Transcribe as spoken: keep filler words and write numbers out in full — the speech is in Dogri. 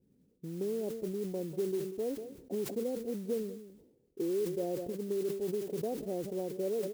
मैं अपनी मंजिल ऊपर कुशला पुज्जङ। ए बैठक मेरे भविख दा फैसला करे।